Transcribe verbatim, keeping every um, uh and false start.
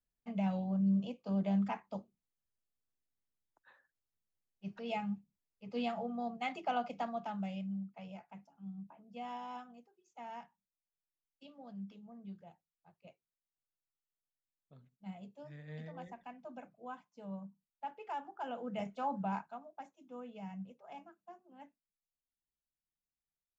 Daun itu, daun katuk. Itu yang itu yang umum. Nanti kalau kita mau tambahin kayak kacang panjang, itu bisa. Timun, timun juga pakai. Nah, itu itu masakan tuh berkuah, Jo. Tapi kamu kalau udah coba, kamu pasti doyan. Itu enak banget.